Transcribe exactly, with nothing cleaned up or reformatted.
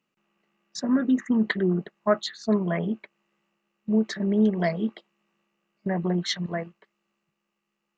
Some of these include Hutchison Lake, Mooturnee Lake, and Ablation Lake.